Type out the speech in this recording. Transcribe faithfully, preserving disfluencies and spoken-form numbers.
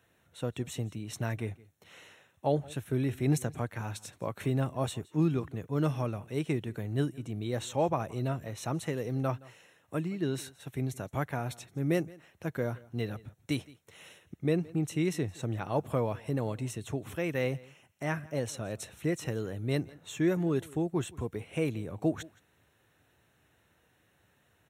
så dybsindige snakke. Og selvfølgelig findes der podcast, hvor kvinder også udelukkende underholder og ikke dykker ned i de mere sårbare ender af samtaleemner. Og ligeledes så findes der podcast med mænd, der gør netop det. Men min tese, som jeg afprøver hen over disse to fredage, er altså, at flertallet af mænd søger mod et fokus på behagelig og god